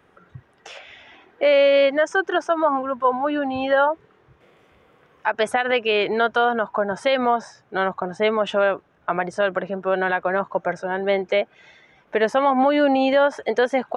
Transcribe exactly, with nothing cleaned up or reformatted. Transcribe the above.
Eh, nosotros somos un grupo muy unido, a pesar de que no todos nos conocemos, no nos conocemos, yo a Marisol, por ejemplo, no la conozco personalmente, pero somos muy unidos, entonces